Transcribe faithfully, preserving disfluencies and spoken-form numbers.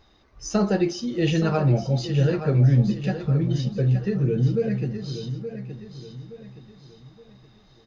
Saint-Alexis est généralement considérée comme l'une des quatre municipalités de la Nouvelle-Acadie.